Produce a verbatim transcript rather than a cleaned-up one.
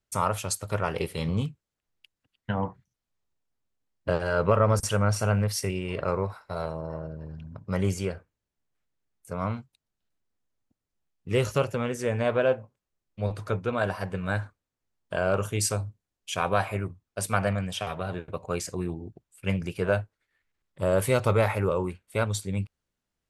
ما اعرفش استقر على ايه، فاهمني؟ اه. آه بره مصر مثلا نفسي اروح آه ماليزيا. تمام. ليه اخترت ماليزيا؟ لانها بلد متقدمه الى حد ما، آه رخيصه، شعبها حلو، اسمع دايما ان شعبها بيبقى كويس قوي وفريندلي كده. آه فيها طبيعه حلوه قوي، فيها مسلمين